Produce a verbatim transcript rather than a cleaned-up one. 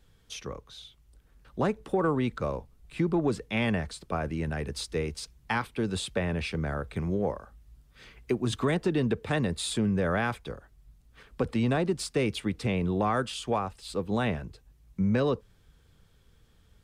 strokes. Like Puerto Rico, Cuba was annexed by the United States after the Spanish-American War. It was granted independence soon thereafter, but the United States retained large swaths of land, military